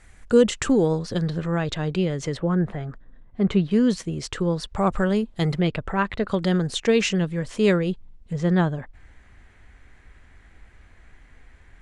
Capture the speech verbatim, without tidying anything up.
Good tools and the right ideas is one thing, and to use these tools properly and make a practical demonstration of your theory is another.